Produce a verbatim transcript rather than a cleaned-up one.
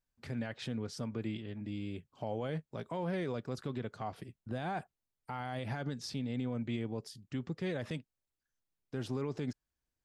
connection with somebody in the hallway, like, oh, hey, like, let's go get a coffee. That I haven't seen anyone be able to duplicate. I think there's little things